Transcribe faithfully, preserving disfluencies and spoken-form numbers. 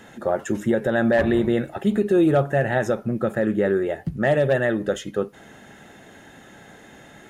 Karcsú fiatalember lévén a kikötői raktárházak munkafelügyelője mereven elutasított.